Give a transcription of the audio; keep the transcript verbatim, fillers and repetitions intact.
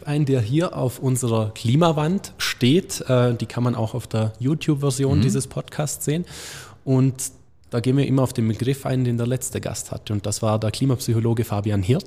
Ein, der hier auf unserer Klimawand steht, äh, die kann man auch auf der YouTube-Version mhm. dieses Podcasts sehen. Und da gehen wir immer auf den Begriff ein, den der letzte Gast hatte. Und das war der Klimapsychologe Fabian Hirt.